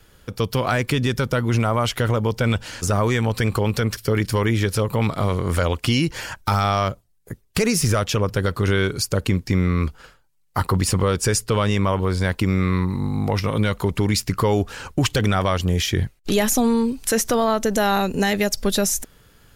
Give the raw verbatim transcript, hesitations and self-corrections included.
Toto, aj keď je to tak už na vážkach, lebo ten záujem o ten content, ktorý tvoríš, je celkom veľký. A kedy si začala tak akože s takým tým, ako by som povedal, cestovaním alebo s nejakým, možno nejakou turistikou už tak navážnejšie? Ja som cestovala teda najviac počas